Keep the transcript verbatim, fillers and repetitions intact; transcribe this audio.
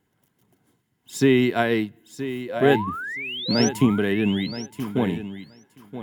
See, I see, read I, nineteen, but I didn't read nineteen, twenty.